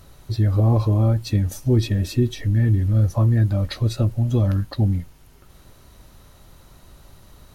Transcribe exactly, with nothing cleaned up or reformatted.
几何和紧复解析曲面理论方面的出色工作而著名。